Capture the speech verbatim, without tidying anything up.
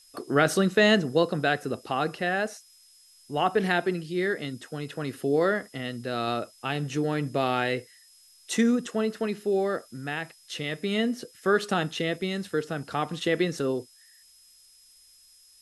Wrestling fans, welcome back to the podcast. A lot been happening here in twenty twenty-four, and uh, I'm joined by two twenty twenty-four M A C champions, first-time champions, first-time conference champions. So